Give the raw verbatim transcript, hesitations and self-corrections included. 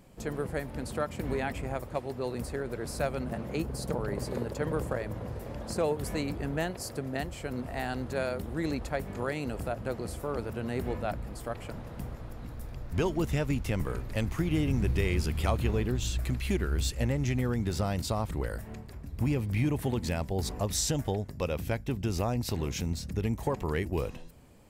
Timber frame construction, we actually have a couple buildings here that are seven and eight stories in the timber frame. So it was the immense dimension and uh, really tight grain of that Douglas fir that enabled that construction. Built with heavy timber and predating the days of calculators, computers, and engineering design software, we have beautiful examples of simple but effective design solutions that incorporate wood.